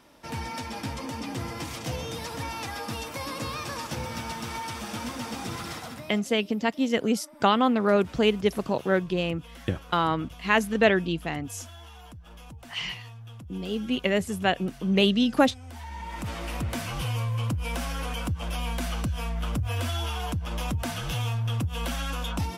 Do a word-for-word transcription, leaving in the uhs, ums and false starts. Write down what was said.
And say Kentucky's at least gone on the road, played a difficult road game, yeah. um, has the better defense. Maybe this is that maybe question.